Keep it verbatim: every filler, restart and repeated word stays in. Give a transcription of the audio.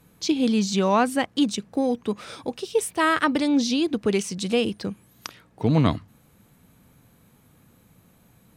religiosa e de culto, o que, que está abrangido por esse direito? Como não?